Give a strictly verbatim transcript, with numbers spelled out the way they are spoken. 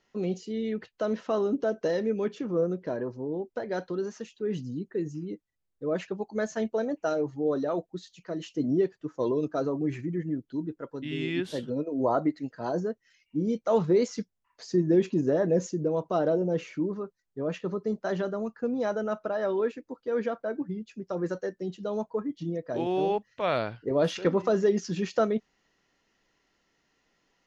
Realmente o que tu tá me falando tá até me motivando, cara. Eu vou pegar todas essas tuas dicas e eu acho que eu vou começar a implementar. Eu vou olhar o curso de calistenia que tu falou, no caso, alguns vídeos no YouTube para poder ir Isso. pegando o hábito em casa. E talvez, se, se Deus quiser, né, se der uma parada na chuva, eu acho que eu vou tentar já dar uma caminhada na praia hoje, porque eu já pego o ritmo e talvez até tente dar uma corridinha, cara. Então, Opa! eu acho Isso que eu vou aí. fazer isso justamente